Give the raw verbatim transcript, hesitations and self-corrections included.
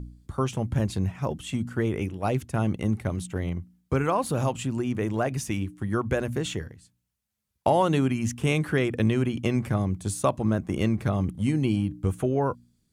personal pension helps you create a lifetime income stream, but it also helps you leave a legacy for your beneficiaries. All annuities can create annuity income to supplement the income you need before